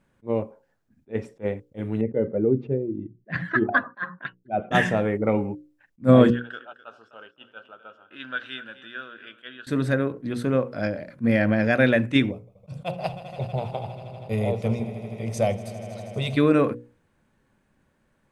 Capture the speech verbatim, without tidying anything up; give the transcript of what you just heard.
Tengo este, el muñeco de peluche y la, la taza de Grogu. No, Ahí, yo hasta sus orejitas, la taza. imagínate, yo, eh, que yo solo, salo- yo solo eh, me, me agarré la antigua. Eh, Eso también, sí. exacto. Oye, qué bueno,